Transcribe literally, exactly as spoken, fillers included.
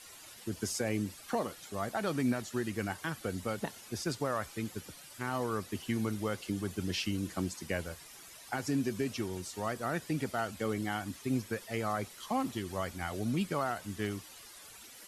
with the same product, right? I don't think that's really going to happen, but no. This is where I think that the power of the human working with the machine comes together. As individuals, right, I think about going out and things that A I can't do right now. When we go out and do